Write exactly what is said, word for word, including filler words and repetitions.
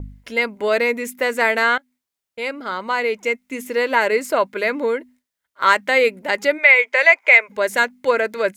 कितलें बरें दिसता जाणा, हे म्हामारेचें तिसरें ल्हारूय सोंपलें म्हूण आतां एकदांचें मेळटलें कॅम्पसांत परत वचपाक.